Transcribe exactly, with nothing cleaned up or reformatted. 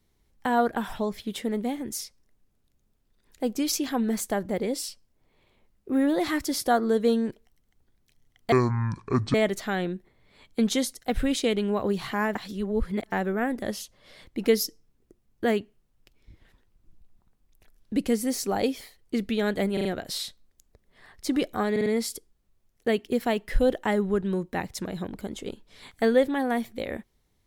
out our whole future in advance. Like, do you see how messed up that is? We really have to start living um, a day at a time and just appreciating what we have, you will have around us, because, like, because this life is beyond any of us. To be honest, like, if I could, I would move back to my home country and live my life there.